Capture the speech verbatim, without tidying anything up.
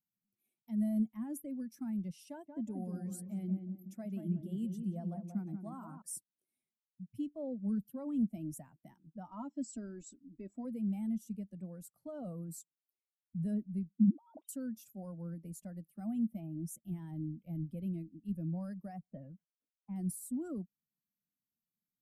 And then as they were trying to shut the doors and try to engage the electronic locks, people were throwing things at them. The officers, before they managed to get the doors closed, the the surged forward. They started throwing things and, and getting a, even more aggressive. And Swoop